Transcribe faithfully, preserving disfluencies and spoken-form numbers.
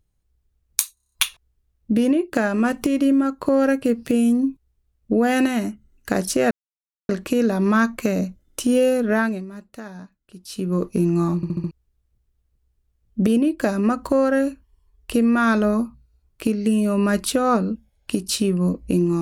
Binika matidi ma kore ki piny wene kacel ki lamake tye rangi matar kicibo i ngom. Binika ma kore ki malo kilingo macol kicibo i ngom.